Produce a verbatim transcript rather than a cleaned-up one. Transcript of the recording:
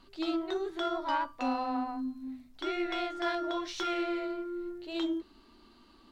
qui ne nous aura pas. Tu es un gros chien qui